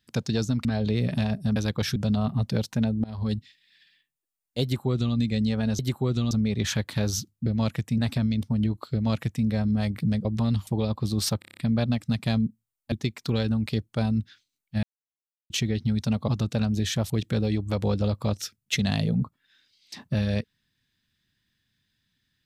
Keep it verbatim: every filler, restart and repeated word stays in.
Tehát, hogy az nem mellé ezek a sütben a, a történetben, hogy egyik oldalon igen, nyilván ez egyik oldalon az a mérésekhez marketing nekem, mint mondjuk marketingen, meg, meg abban foglalkozó szakembernek nekem etik tulajdonképpen segítséget nyújtanak adatelemzéssel, hogy például jobb weboldalakat csináljunk.